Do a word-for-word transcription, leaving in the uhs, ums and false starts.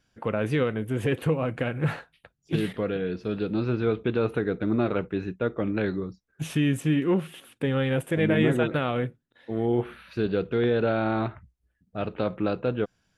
decoración, entonces todo bacano. Sí, por eso. Yo no sé si vos pillaste que tengo una repisita con Legos. Sí, sí, uff, ¿te imaginas A tener mí ahí me esa gusta. nave? Uf, si yo tuviera harta plata, yo